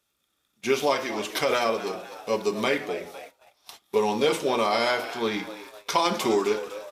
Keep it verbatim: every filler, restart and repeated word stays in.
just like it was cut out of the, of the maple. But on this one, I actually contoured it